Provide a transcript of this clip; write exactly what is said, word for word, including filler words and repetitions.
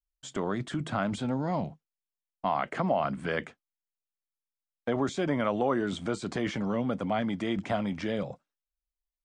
story two times in a row. Aw, come on, Vic. They were sitting in a lawyer's visitation room at the Miami-Dade County Jail.